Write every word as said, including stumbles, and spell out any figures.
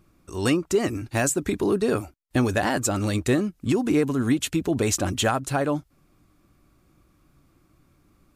LinkedIn has the people who do. And with ads on LinkedIn, you'll be able to reach people based on job title,